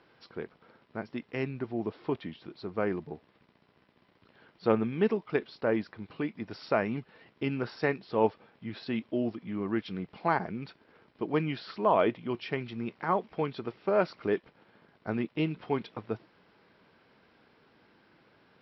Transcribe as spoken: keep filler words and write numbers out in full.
clip. That's the end of all the footage that's available. So the middle clip stays completely the same in the sense of you see all that you originally planned, but when you slide, you're changing the out point of the first clip and the in point of the